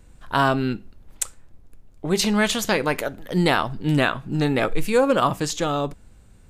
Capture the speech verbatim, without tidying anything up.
Um, which in retrospect, like, uh, no, no, no, no. If you have an office job,